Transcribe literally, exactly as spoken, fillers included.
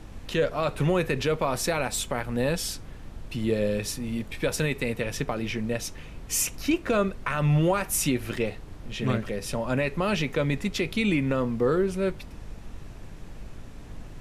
que ah, tout le monde était déjà passé à la Super N E S, puis euh, plus personne n'était intéressé par les jeux N E S. Ce qui est comme à moitié vrai, j'ai ouais. l'impression. Honnêtement, j'ai comme été checker les numbers, là, puis